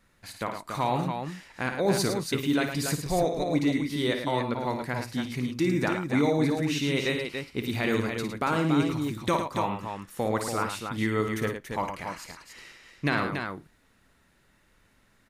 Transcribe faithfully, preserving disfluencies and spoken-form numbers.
dot com. Uh, also, if you'd like to support what we do here on the podcast, you can do that. We always appreciate it if you head over to buymeacoffee.com forward slash Eurotrip podcast. Now,